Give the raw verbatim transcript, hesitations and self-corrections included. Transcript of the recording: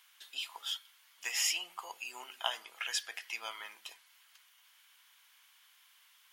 hijos de cinco y un año respectivamente.